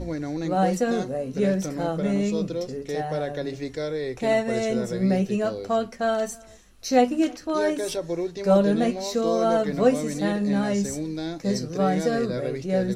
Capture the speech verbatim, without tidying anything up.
Bueno, una encuesta, pero esto no es para nosotros, que es para calificar eh, qué nos pareció la revista y todo eso. Checking it twice. Y acá ya por último tenemos todo lo que nos va a venir en la segunda entrega de la revista de